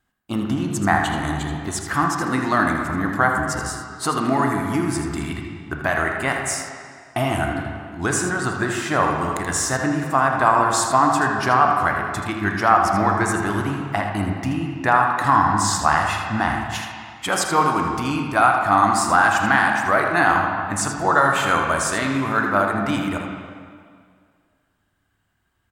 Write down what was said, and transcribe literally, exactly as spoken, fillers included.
Indeed's matching engine is constantly learning from your preferences, so the more you use Indeed, the better it gets. And listeners of this show will get a seventy-five dollars sponsored job credit to get your jobs more visibility at Indeed.com slash match. Just go to Indeed.com slash match right now and support our show by saying you heard about Indeed